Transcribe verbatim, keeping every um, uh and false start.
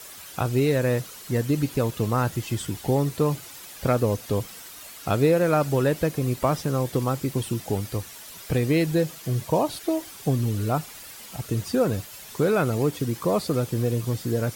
avere gli addebiti automatici sul conto, tradotto, avere la bolletta che mi passa in automatico sul conto, prevede un costo o nulla? Attenzione, quella è una voce di costo da tenere in considerazione.